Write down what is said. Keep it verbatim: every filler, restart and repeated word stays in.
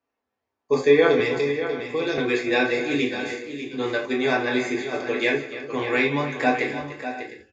Posteriormente, fue a la Universidad de Illinois, donde aprendió análisis factorial con Raymond Cattell.